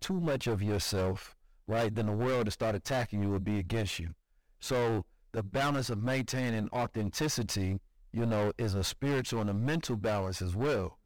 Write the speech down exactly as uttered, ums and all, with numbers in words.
too much of yourself, right, then the world to start attacking you will be against you. So the balance of maintaining authenticity, you know, is a spiritual and a mental balance as well.